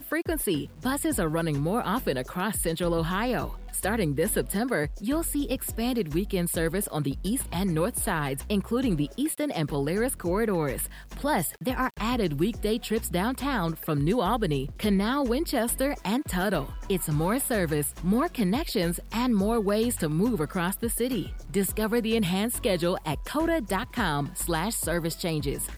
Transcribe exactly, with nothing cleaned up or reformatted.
frequency. Buses are running more often across Central Ohio. Starting this September, you'll see expanded weekend service on the east and north sides, including the Eastern and Polaris corridors. Plus, there are added weekday trips downtown from New Albany, Canal, Winchester, and Tuttle. It's more service, more connections, and more ways to move across the city. Discover the enhanced schedule at coda dot com slash service changes.